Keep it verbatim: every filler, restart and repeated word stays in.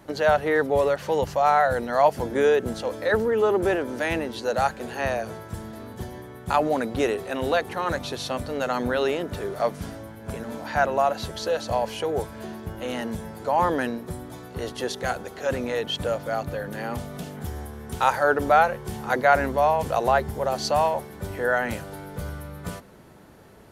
Out here, boy, they're full of fire and they're awful good, and so every little bit of advantage that I can have, I want to get it. And electronics is something that I'm really into. I've, you know, had a lot of success offshore, and Garmin has just got the cutting edge stuff out there now. I heard about it, I got involved, I liked what I saw, here I am.